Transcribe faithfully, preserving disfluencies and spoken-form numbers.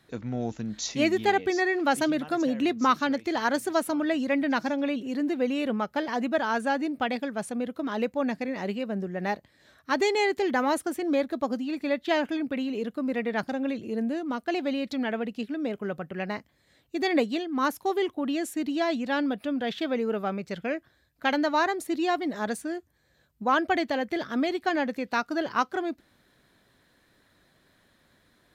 of more than two years. எதிர்த்தரப்பினரின் வசம் இருக்கும் Idlib மாகாணத்தில் அரசு வசமுள்ள இரண்டு நகரங்களில் இருந்து வெளியேறும் மக்கள் அதிபர் ஆசாதின் படைகள் வசம் இருக்கும் அலெப்போ நகரின் அருகே வந்துள்ளனர். அதே நேரத்தில் டமாஸ்கஸின் மேற்கு பகுதியில் கிளர்ச்சியாளர்களின் பிடியில் இருக்கும் இரண்டு நகரங்களில் இருந்து மக்களை வெளியேற்றும் நடவடிக்கைகளும் மேற்கொள்ளப்பட்டுள்ளன. இதனிடையில் மாஸ்கோவில் கூடிய சிரியா, ஈரான் மற்றும் ரஷ்ய வெளியுறவு அமைச்சர்கள் கடந்த வாரம் சிரியாவின் அரசு வான்படை தளத்தில் அமெரிக்கா நடத்திய தாக்குதல் ஆக்கிரமிப்பு